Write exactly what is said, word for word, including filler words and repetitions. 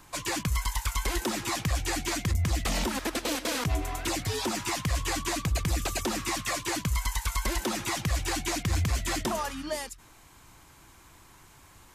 Party, let's